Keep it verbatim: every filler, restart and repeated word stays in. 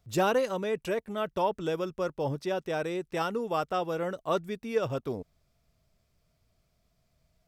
જ્યારે અમે ટ્રેકના top level પર પહોંચ્યા ત્યારે ત્યાંનું વાતાવરણ અદ્વિતીય હતું.